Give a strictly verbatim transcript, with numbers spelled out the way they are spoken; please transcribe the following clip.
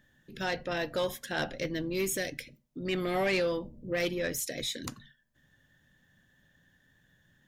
occupied by a golf club and the Music Memorial radio station.